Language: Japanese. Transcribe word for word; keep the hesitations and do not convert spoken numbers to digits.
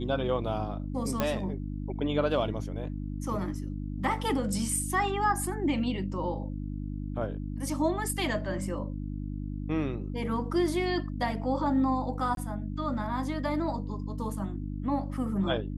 になるような、そうそうそう、ね、お国柄ではありますよね。そうなんですよ。だけど実際は住んでみると、はい、私ホームステイだったんですよ。うん、でろくじゅう代後半のお母さんとななじゅう代の お, お父さんの夫婦の